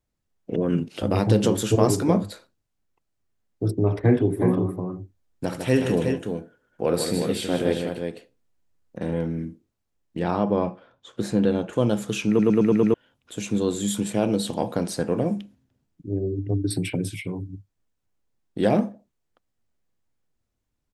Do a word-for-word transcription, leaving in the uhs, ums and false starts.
Und, aber hat der Job so Spaß gemacht? Mussten nach Teltow fahren. Nach Teltow? Teltow. Boah, das ist echt weit weg. weg. Ähm, ja, aber so ein bisschen in der Natur, an der frischen Luft, zwischen so süßen Pferden ist doch auch ganz nett, oder? Ja, noch ein bisschen Scheiße schauen. Ja?